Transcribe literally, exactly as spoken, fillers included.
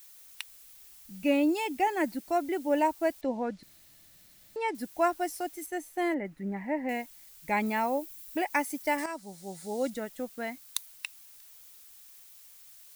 Genye Ghana dukɔ blibo la ƒe toxɔdu. Nye dukɔa ƒe sɔti sesẽ le dunyahehe, ganyawo kple asitsaha vovovowo dzɔtsoƒe.